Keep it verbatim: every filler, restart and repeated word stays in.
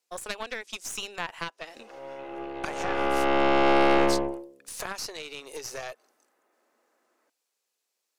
And I wonder if you've seen that happen. I have. What's fascinating is that